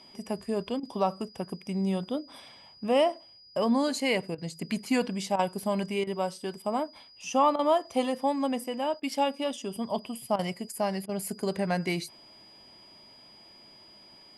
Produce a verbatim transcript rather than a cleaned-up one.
takıyordun, kulaklık takıp dinliyordun ve onu şey yapıyordun, işte bitiyordu bir şarkı, sonra diğeri başlıyordu falan. Şu an ama telefonla mesela bir şarkıyı açıyorsun, otuz saniye kırk saniye sonra sıkılıp hemen değiştir.